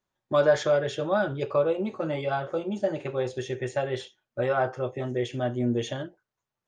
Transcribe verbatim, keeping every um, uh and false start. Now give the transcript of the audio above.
مادر شوهر شما هم یه کارایی میکنه یا حرفایی میزنه که باعث بشه پسرش و یا اطرافیان بهش مدیون بشن؟